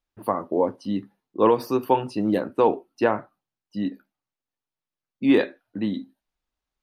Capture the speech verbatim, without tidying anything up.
法国及俄罗斯风琴演奏家及乐理